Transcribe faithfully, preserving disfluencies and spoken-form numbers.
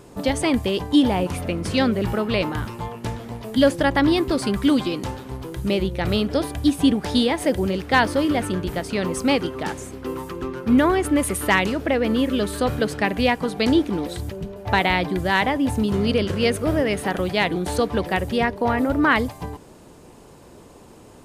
subyacente y la extensión del problema. Los tratamientos incluyen medicamentos y cirugía según el caso y las indicaciones médicas. No es necesario prevenir los soplos cardíacos benignos. Para ayudar a disminuir el riesgo de desarrollar un soplo cardíaco anormal,